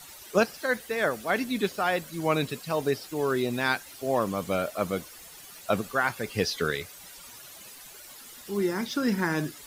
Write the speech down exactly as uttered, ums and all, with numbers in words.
let's start there. Why did you decide you wanted to tell this story in that form of a of a of a graphic history? We actually had